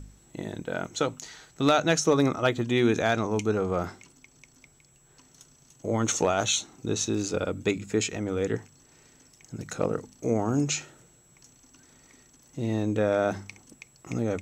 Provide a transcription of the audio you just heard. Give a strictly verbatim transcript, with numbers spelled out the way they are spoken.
And uh, so the la next little thing I'd like to do is add a little bit of a orange flash. This is a Bait Fish emulator in the color orange, and uh, I think I've